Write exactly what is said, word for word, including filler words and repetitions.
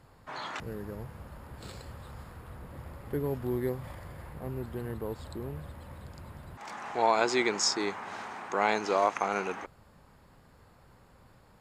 There we go. Big old bluegill on the dinner bell spoon. Well, as you can see, Brian's off on an adventure.